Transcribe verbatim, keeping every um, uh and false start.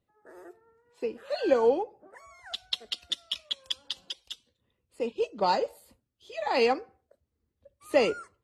Say hello. Say, hey guys, here I am. Say,